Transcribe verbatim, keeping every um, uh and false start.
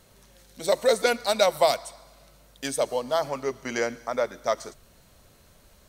Mister President, under V A T is about nine hundred billion dollars under the taxes.